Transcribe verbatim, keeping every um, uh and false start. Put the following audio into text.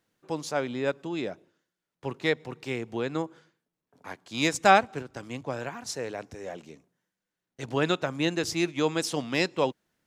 responsabilidad tuya. ¿Por qué? Porque es bueno aquí estar, pero también cuadrarse delante de alguien. Es bueno también decir: yo me someto a